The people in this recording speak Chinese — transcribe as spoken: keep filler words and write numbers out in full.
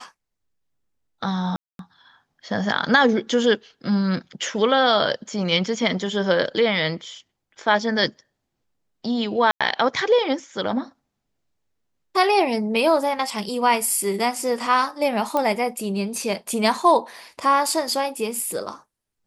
啊，想想啊，那如就是嗯，除了几年之前就是和恋人去发生的意外，哦，他恋人死了吗？他恋人没有在那场意外死，但是他恋人后来在几年前、几年后，他肾衰竭死了。